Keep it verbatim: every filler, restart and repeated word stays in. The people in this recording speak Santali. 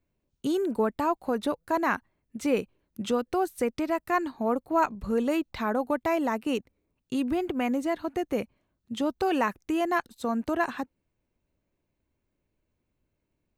ᱤᱧ ᱜᱚᱴᱟᱣ ᱠᱷᱚᱡᱚᱜ ᱠᱟᱱᱟ ᱡᱮ ᱡᱚᱛᱚ ᱥᱮᱴᱮᱨ ᱟᱠᱟᱱ ᱦᱚᱲ ᱠᱚᱣᱟᱜ ᱵᱷᱟᱹᱞᱟᱹᱭ ᱴᱷᱟᱲᱚ ᱜᱚᱴᱟᱭ ᱞᱟᱹᱜᱤᱫ ᱤᱵᱷᱮᱱᱴ ᱢᱮᱹᱱᱮᱡᱟᱨ ᱦᱚᱛᱮᱛᱮ ᱡᱚᱛᱚ ᱞᱟᱹᱠᱛᱤᱭᱟᱱᱟᱜ ᱥᱚᱱᱛᱚᱨᱟᱜ ᱦᱟᱛᱟᱣ ᱾